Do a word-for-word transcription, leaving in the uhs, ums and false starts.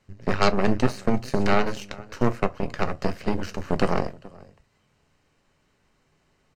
Wir haben ein dysfunktionales Strukturfabrikat der Pflegestufe drei.